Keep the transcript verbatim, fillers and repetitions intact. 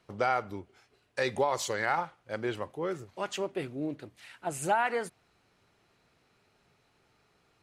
dado é igual a sonhar? É a mesma coisa? Ótima pergunta. As áreas